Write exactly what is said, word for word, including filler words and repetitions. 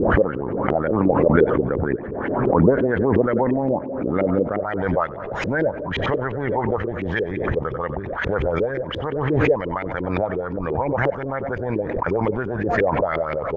والباقي يكون في الابونمون تاع الانباد سنه باش تفرجوا فيه فوق الدفع الجزائي قدرت ربي الحساب هذا باش تفرجوا فيه كامل معناتها من نهار من نوفمبر حتى نهار ثلاثين هذوما زوج ديسيون تاع